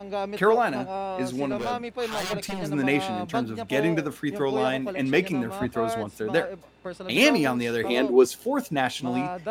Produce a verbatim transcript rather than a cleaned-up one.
Carolina is one of the top teams in the nation in terms of getting to the free throw line and making their free throws once they're there. Miami, on the other hand, was fourth nationally